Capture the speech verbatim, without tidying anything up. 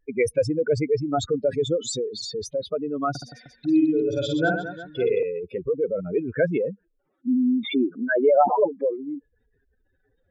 que está siendo casi casi más contagioso, se, se está expandiendo más de Osasuna que, que el propio coronavirus, casi, ¿eh? Sí, me ha llegado por mí.